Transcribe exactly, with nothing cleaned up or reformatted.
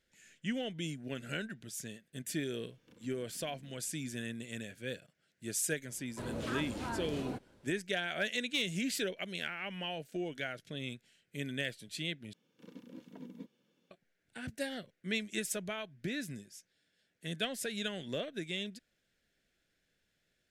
You won't be one hundred percent until your sophomore season in the N F L, your second season in the league. So this guy, and again, he should have, I mean, I'm all for guys playing in the national championship. Opt out. I mean, it's about business. And don't say you don't love the game.